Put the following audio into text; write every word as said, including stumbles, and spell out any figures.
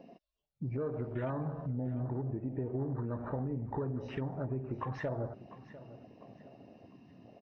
George Brown mène un groupe de libéraux voulant former une coalition avec les conservateurs.